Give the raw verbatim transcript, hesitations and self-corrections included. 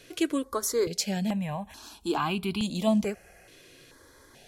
볼 것을 제안하며 이 아이들이 이런데